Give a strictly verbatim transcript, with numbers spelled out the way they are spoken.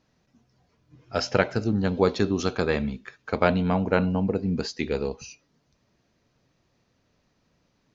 Es tracta d'un llenguatge d'ús acadèmic, que va animar un gran nombre d'investigadors.